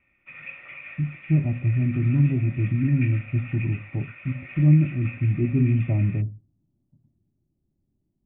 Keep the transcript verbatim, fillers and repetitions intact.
X rappresenta il numero di pedine nello stesso gruppo, Y è il punteggio risultante.